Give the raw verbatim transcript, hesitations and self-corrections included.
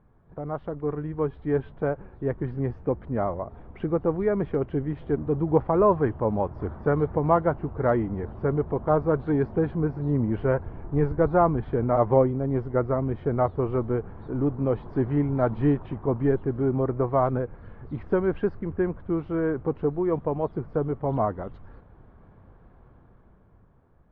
Ta nasza gorliwość jeszcze jakoś nie stopniała. Przygotowujemy się oczywiście do długofalowej pomocy. Chcemy pomagać Ukrainie, chcemy pokazać, że jesteśmy z nimi, że nie zgadzamy się na wojnę, nie zgadzamy się na to, żeby ludność cywilna, dzieci, kobiety były mordowane i chcemy wszystkim tym, którzy potrzebują pomocy, chcemy pomagać.